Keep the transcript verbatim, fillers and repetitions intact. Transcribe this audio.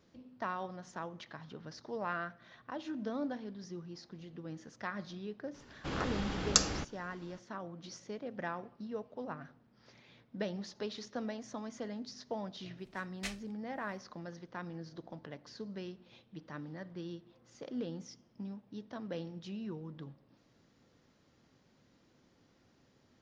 Vital na saúde cardiovascular, ajudando a reduzir o risco de doenças cardíacas, além de beneficiar ali a saúde cerebral e ocular. Bem, os peixes também são excelentes fontes de vitaminas e minerais, como as vitaminas do complexo B, vitamina D, selênio e também de iodo.